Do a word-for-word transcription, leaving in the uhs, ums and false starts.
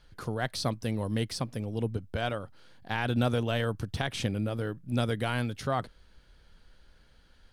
correct something or make something a little bit better, add another layer of protection, another another guy in the truck.